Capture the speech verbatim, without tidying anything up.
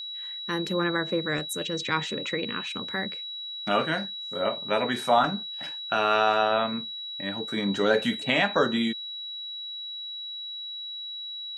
um, to one of our favorites, which is Joshua Tree National Park. Okay, well, that'll be fun. Um, and hopefully enjoy that. Do you camp or do you